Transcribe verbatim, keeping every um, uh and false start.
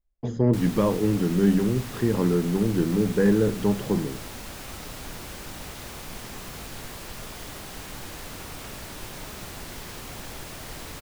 Les enfants du baron de Meuillon prirent le nom de Montbel d'Entremont.